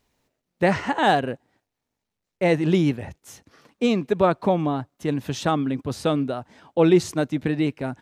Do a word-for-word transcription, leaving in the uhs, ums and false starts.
Det här är livet. Inte bara komma till en församling på söndag och lyssna till predikan